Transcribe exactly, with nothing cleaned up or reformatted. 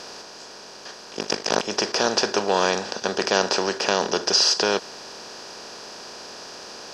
He, deca he decanted the wine and began to recount the disturbing